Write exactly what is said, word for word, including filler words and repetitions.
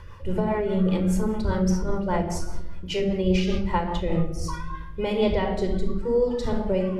to varying and sometimes complex germination patterns, many adapted to cool temperate